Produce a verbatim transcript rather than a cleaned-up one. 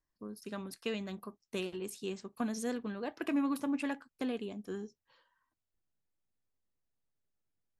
pues, digamos que vendan cócteles y eso. ¿Conoces algún lugar? Porque a mí me gusta mucho la coctelería, entonces.